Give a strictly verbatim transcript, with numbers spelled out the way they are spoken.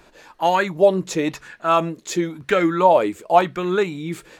I wanted um, to go live. I believe